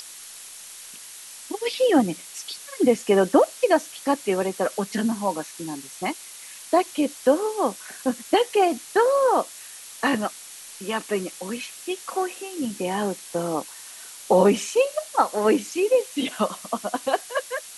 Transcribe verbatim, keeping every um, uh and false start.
コーヒーはね、好きなんですけど、どっちが好きかって言われたらお茶の方が好きなんですね。だけど、うんだけど、あの、やっぱりね、美味しいコーヒーに出会うと、美味しいのは美味しいですよ。